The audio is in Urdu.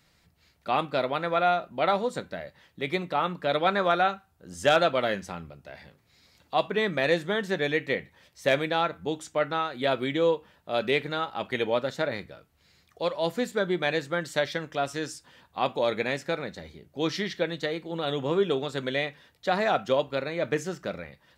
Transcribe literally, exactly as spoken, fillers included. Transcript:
کام کروانے والا بڑا ہو سکتا ہے لیکن کام کروانے والا زیادہ بڑا انسان بنتا ہے. اپنے مینجمنٹ سے ریلیٹڈ سیمینار، بکس پڑھنا یا ویڈیو دیکھنا آپ کے لیے بہت اچھا رہے گا. اور آفس میں بھی مینجمنٹ سیشن کلاسز آپ کو آرگنائز کرنے چاہیے. کوشش کرنی چاہیے کہ ان انوبھوی لوگوں سے ملیں، چاہے آپ جاب کر رہے ہیں یا بزنس کر رہے ہیں.